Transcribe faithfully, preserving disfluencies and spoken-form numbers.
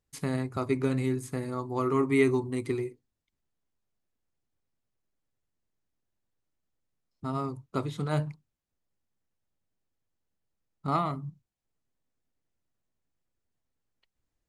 हैं, काफी gun hills हैं और मॉल रोड भी है घूमने के लिए। हाँ काफी सुना है। हाँ